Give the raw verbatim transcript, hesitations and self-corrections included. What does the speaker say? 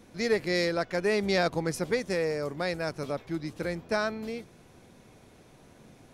Dire che l'Accademia, come sapete, ormai è nata da più di trenta anni.